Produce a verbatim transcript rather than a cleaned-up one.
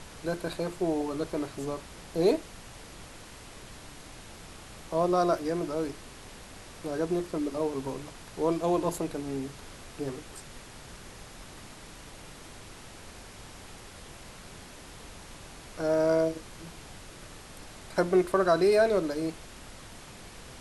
لا تخافوا ولكن احذروا. ايه؟ اه لا لا جامد قوي. عجبني اكتر من الاول، بقول لك هو الاول اصلا كان جامد. أه... تحب نتفرج عليه يعني ولا ايه؟